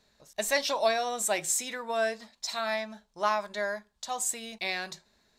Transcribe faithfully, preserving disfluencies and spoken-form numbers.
Essential oils like cedarwood, thyme, lavender, tulsi, and